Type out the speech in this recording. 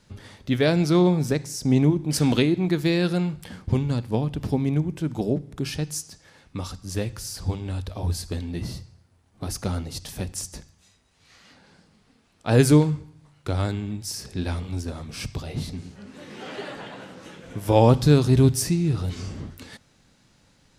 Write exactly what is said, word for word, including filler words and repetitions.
Die werden so sechs Minuten zum Reden gewähren, hundert Worte pro Minute, grob geschätzt, macht sechshundert auswendig, was gar nicht fetzt. Also ganz langsam sprechen, Worte reduzieren.